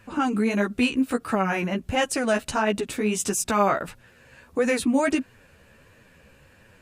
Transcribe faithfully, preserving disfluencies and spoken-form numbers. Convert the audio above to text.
hungry and are beaten for crying, and pets are left tied to trees to starve. Where there's more to